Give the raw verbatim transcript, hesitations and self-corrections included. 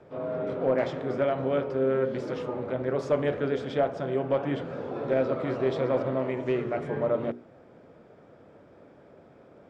Óriási küzdelem volt, biztos fogunk ennél rosszabb mérkőzést is játszani, jobbat is, de ez a küzdés, ez azt gondolom, hogy végig meg fog maradni.